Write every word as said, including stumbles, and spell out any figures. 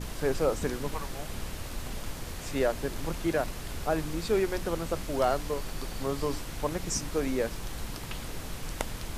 O sea, sería el mejor move. Sí, antes, porque mira, al inicio obviamente van a estar jugando unos dos, ponle que cinco días.